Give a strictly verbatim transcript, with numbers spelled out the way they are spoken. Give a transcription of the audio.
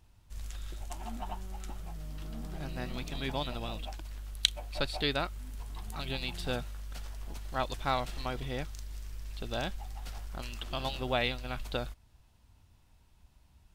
And then we can move on in the world. So to do that, I'm going to need to route the power from over here to there, and along the way I'm going to have to